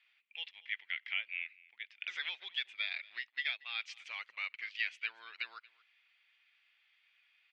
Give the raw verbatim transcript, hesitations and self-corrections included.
Multiple people got cut, and we'll get to that. I say, we'll, we'll get to that. We we got lots to talk about because yes, there were there were